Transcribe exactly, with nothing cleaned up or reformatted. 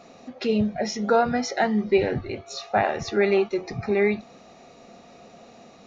Came as Gomez unveiled its files related to clergy